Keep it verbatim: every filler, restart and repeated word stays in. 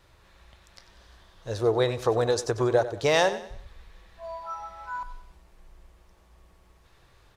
As we're waiting for Windows to boot up again.